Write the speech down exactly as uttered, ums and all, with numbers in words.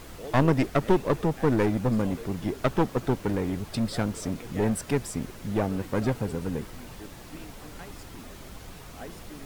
ꯑꯃꯗꯤ ꯑꯇꯣꯞ ꯑꯇꯣꯞꯄ ꯂꯩꯔꯤꯕ ꯃꯅꯤꯄꯨꯔꯒꯤ ꯑꯇꯣꯞ ꯑꯇꯣꯞꯄ ꯂꯩꯔꯤꯕ ꯆꯤꯡꯁꯥꯡꯁꯤꯡ ꯂꯦꯟꯁꯀꯦꯞꯁꯤꯡ ꯌꯥꯝꯅ ꯐꯖ ꯐꯖꯕ ꯂꯩ꯫